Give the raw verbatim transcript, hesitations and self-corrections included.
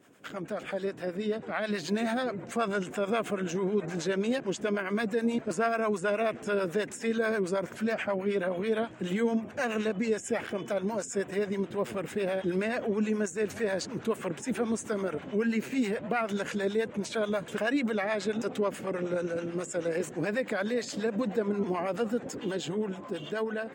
نتاع الحالات هذه عالجناها بفضل تضافر الجهود الجميع، مجتمع مدني، وزارة وزارات ذات صلة، وزارة الفلاحة وغيرها وغيرها. اليوم أغلبية الساحة نتاع المؤسسات هذه متوفر فيها الماء، واللي مازال فيها متوفر بصفة مستمرة، واللي فيه بعض الإخلالات إن شاء الله في قريب العاجل تتوفر المسألة هذه. وهذاك علاش لابد من معاضدة مجهول الدولة.